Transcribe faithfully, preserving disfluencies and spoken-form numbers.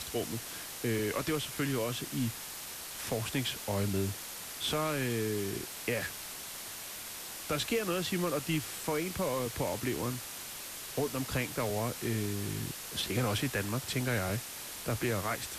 rummet. Øh, og det var selvfølgelig også i forskningsøje med. Så, øh, ja, der sker noget, Simon, og de får en på, på opleveren rundt omkring derovre. Øh, sikkert også i Danmark, tænker jeg. Der bliver rejst